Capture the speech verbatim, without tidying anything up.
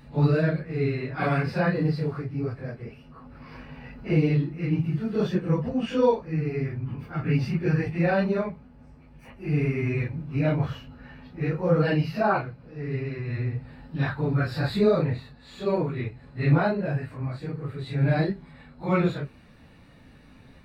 poder eh, avanzar en ese objetivo estratégico. El, el Instituto se propuso eh, a principios de este año, eh, digamos, eh, organizar eh, las conversaciones sobre demandas de formación profesional con los